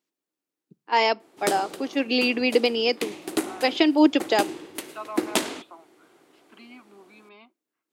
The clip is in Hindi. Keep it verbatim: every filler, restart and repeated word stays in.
आया पड़ा, कुछ लीड वीड में नहीं है तू, क्वेश्चन पूछ चुपचाप। चलो मैं पूछता हूँ, स्त्री मूवी में